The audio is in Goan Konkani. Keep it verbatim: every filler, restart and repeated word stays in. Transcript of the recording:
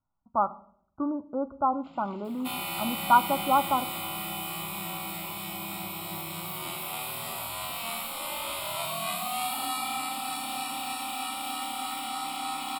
तुम्ही एक तारीख सांगलेली आणि ताच्या त्या तारख